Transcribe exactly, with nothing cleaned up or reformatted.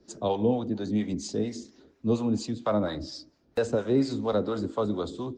ao longo de dois mil e vinte e seis nos municípios paranaenses. Dessa vez, os moradores de Foz do Iguaçu